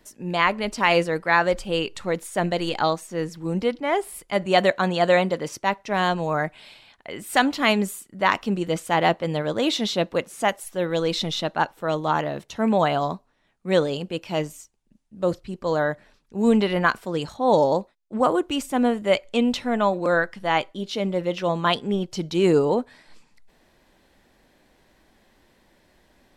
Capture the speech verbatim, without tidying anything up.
magnetize or gravitate towards somebody else's woundedness at the other on the other end of the spectrum, or sometimes that can be the setup in the relationship, which sets the relationship up for a lot of turmoil, really, because both people are wounded and not fully whole. What would be some of the internal work that each individual might need to do?